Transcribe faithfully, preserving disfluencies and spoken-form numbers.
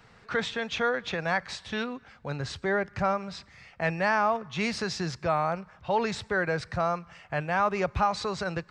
Christian church in Acts two when the Spirit comes, and now Jesus is gone, Holy Spirit has come, and now the apostles and the